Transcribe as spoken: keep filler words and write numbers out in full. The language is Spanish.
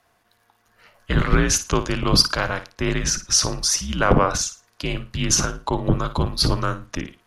El resto de los caracteres son sílabas que empiezan con una consonante.